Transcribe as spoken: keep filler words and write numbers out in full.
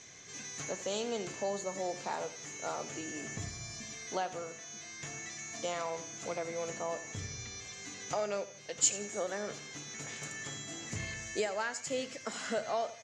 the thing and pulls the whole cat uh, the lever down, whatever you want to call it. Oh no, the chain fell down. Yeah, last take. all